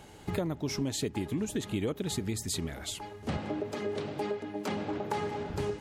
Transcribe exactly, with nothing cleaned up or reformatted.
Και να ακούσουμε σε τίτλους τις κυριότερες ειδήσεις της ημέρας.